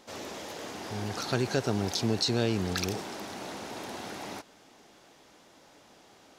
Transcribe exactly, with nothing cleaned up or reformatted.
うん、かかり方も気持ちがいいので。